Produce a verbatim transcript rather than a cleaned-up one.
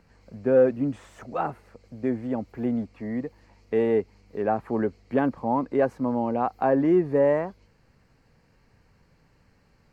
d'une soif de vie en plénitude. Et, et là, il faut le, bien le prendre. Et à ce moment-là, aller vers